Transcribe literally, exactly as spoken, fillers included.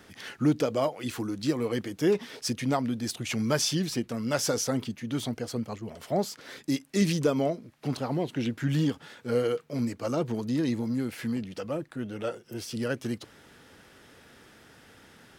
Le tabac, il faut le dire, le répéter, c'est une arme de destruction massive, c'est un assassin qui tue deux cents personnes par jour en France. Et évidemment, contrairement à ce que j'ai pu lire, euh, on n'est pas là pour dire il vaut mieux fumer du tabac que de la cigarette électronique.